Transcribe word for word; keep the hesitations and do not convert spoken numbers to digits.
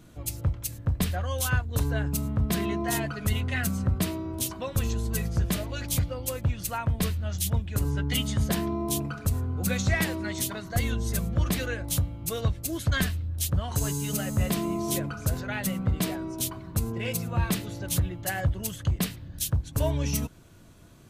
второго августа прилетают американцы. С помощью своих цифровых технологий взламывают наш бункер за три часа. Угощают, значит, раздают всем бургеры. Было вкусно, но хватило опять же не всем. Сожрали американцы. третьего августа прилетают русские. С помощью